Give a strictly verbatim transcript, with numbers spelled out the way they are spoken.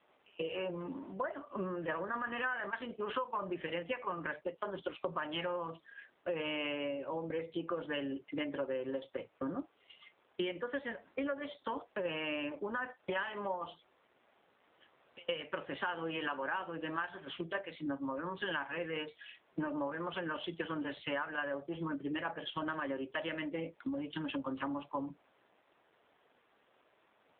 Eh, bueno, de alguna manera, además, incluso con diferencia con respecto a nuestros compañeros eh, hombres, chicos del, dentro del espectro, ¿no? Y entonces, en hilo de esto, eh, una vez que ya hemos eh, procesado y elaborado y demás, resulta que si nos movemos en las redes, nos movemos en los sitios donde se habla de autismo en primera persona, mayoritariamente, como he dicho, nos encontramos con